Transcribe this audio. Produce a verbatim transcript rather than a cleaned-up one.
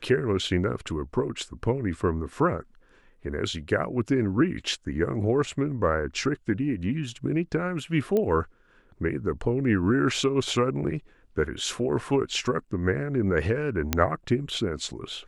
careless enough to approach the pony from the front, and as he got within reach, the young horseman, by a trick that he had used many times before, made the pony rear so suddenly that his forefoot struck the man in the head and knocked him senseless.